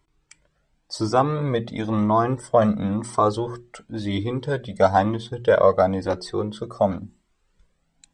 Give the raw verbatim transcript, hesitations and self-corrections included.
Zusammen mit ihren neuen Freunden versucht sie hinter die Geheimnisse der Organisation zu kommen.